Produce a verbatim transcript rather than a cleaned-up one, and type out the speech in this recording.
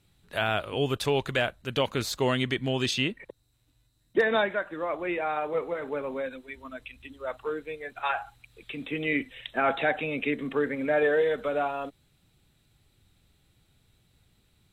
uh, all the talk about the Dockers scoring a bit more this year? Yeah, no, exactly right. We uh, we're, we're well aware that we want to continue our proving and uh, continue our attacking and keep improving in that area. But um,